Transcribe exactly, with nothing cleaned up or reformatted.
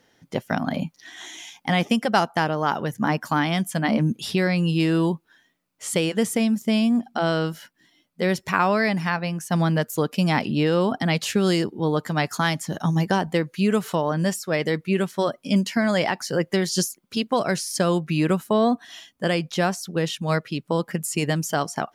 differently. And I think about that a lot with my clients, and I'm hearing you say the same thing of there's power in having someone that's looking at you. And I truly will look at my clients and, oh my God, they're beautiful in this way. They're beautiful internally. Extra, like there's just, people are so beautiful that I just wish more people could see themselves how